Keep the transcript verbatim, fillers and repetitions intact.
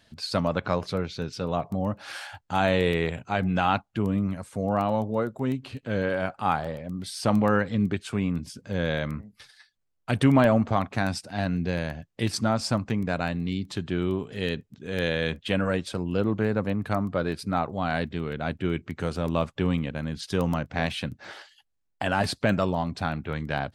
Some other cultures, it's a lot more. I, I'm not doing a four-hour work week. Uh, I am somewhere in between. Um, I do my own podcast, and uh, it's not something that I need to do. It uh, generates a little bit of income, but it's not why I do it. I do it because I love doing it, and it's still my passion. And I spent a long time doing that.